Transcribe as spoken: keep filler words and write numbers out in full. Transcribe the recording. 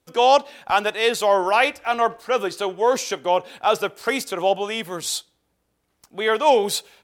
God, and it is our right and our privilege to worship God as the priesthood of all believers. We are those